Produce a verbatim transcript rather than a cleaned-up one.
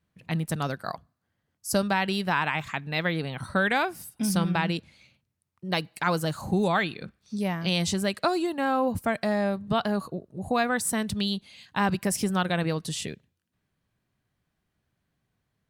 and it's another girl. Somebody that I had never even heard of. Mm-hmm. Somebody like I was like, who are you? Yeah. And she's like, oh, you know, for uh, but, uh whoever sent me uh, because he's not gonna be able to shoot.